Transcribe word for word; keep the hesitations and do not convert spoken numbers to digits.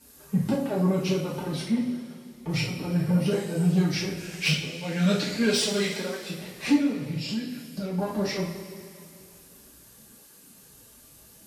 I po powrocie do Polski poszedł do lekarza i dowiedział się, że to może natychmiastowej interwencji chirurgicznej, która była potrzebna.